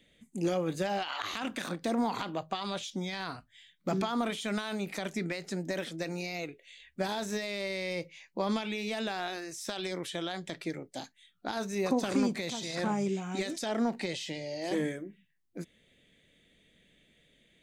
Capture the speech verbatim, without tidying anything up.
לא, אבל זה אחר כך יותר מאוחר, בפעם השנייה. בפעם הראשונה אני הכרתי בעצם דרך דניאל, ואז אה, הוא אמר לי, יאללה, סע לירושלים, תכיר אותה. ואז יצרנו קשר, יצרנו קשר. כן.